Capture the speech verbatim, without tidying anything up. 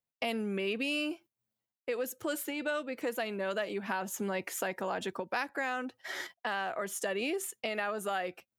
And maybe it was placebo because I know that you have some like psychological background uh, or studies. And I was like,